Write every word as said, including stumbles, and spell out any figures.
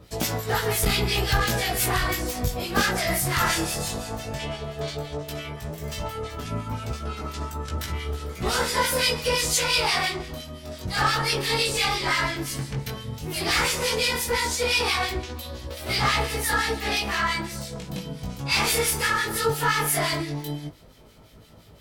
Doch wir sind in Gottes Hand, in Gottes Hand. Wunder sind geschehen, dort in Griechenland. Vielleicht könnt ihr's verstehen, vielleicht ist euch bekannt. Es ist kaum zu fassen.